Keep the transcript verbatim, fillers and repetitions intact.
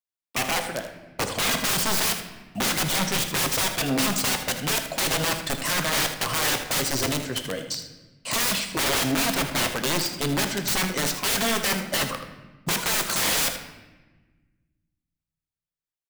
Bye-bye for now. With oil prices, mortgage interest rates up and rates up, but not quite enough to counteract the higher prices and interest rates. Cash flow in rental properties in Richardson is harder than ever.